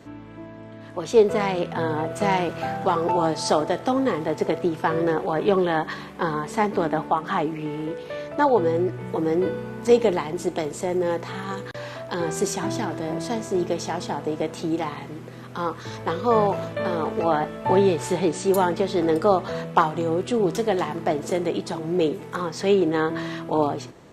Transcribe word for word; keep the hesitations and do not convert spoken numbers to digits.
我现在呃在往我手的东南的这个地方呢，我用了呃三朵的黄海鱼。那我们我们这个篮子本身呢，它呃是小小的，算是一个小小的一个提篮啊。然后呃我我也是很希望就是能够保留住这个篮本身的一种美啊，所以呢我。